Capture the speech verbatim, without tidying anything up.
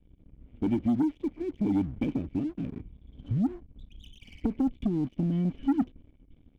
But if you wish to fetch her, you'd better fly. Huh? But that's towards the man's hut.